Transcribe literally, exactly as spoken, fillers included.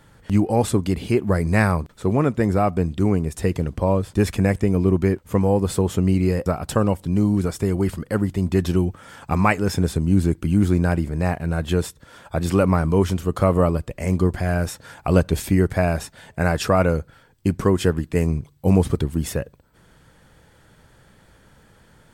You also get hit right now. So one of the things I've been doing is taking a pause, disconnecting a little bit from all the social media. I turn off the news. I stay away from everything digital. I might listen to some music, but usually not even that. And I just, I just let my emotions recover. I let the anger pass. I let the fear pass. And I try to approach everything almost with a reset.